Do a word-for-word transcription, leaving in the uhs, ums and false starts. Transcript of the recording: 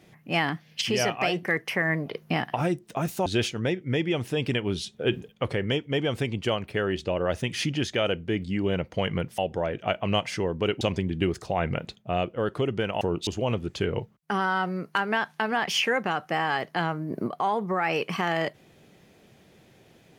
Yeah, she's yeah, a baker I, turned. Yeah, I I thought position, or maybe maybe I'm thinking it was uh, okay. Maybe, maybe I'm thinking John Kerry's daughter. I think she just got a big U N appointment. Albright, I, I'm not sure, but it was something to do with climate, uh, or it could have been. Or it was one of the two. Um, I'm not. I'm not sure about that. Um, Albright had.